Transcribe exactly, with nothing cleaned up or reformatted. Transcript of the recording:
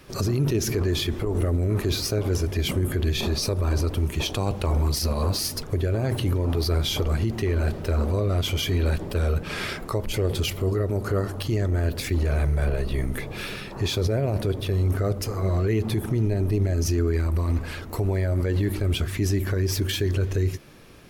Az intézkedési programunk és a szervezet és működési szabályzatunk is tartalmazza azt, hogy a lelki gondozással, a hitélettel, a vallásos élettel kapcsolatos programokra kiemelt figyelemmel legyünk. És az ellátottjainkat a létük minden dimenziójában komolyan vegyük, nem csak fizikai szükségleteik